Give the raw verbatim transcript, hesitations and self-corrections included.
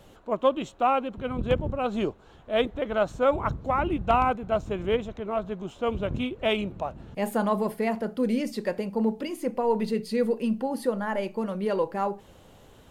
por todo o estado e, por que não dizer, para o Brasil. É a integração, a qualidade da cerveja que nós degustamos aqui é ímpar. Essa nova oferta turística tem como principal objetivo impulsionar a economia local.